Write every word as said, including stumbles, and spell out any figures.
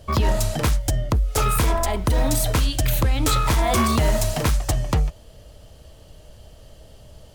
Adieu. I said I don't speak French. Adieu.